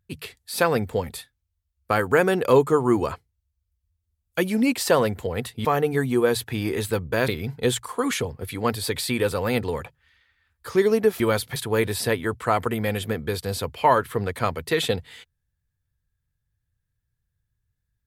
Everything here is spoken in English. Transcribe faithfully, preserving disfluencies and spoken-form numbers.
Unique selling point by Remen Okarua. A unique selling point, finding your U S P is the best, is crucial if you want to succeed as a landlord. Clearly, the U S P is a way to set your property management business apart from the competition